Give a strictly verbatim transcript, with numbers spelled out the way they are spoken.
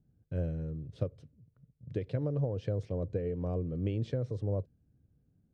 Um, så att det kan man ha en känsla av att det är i Malmö. Min känsla som har varit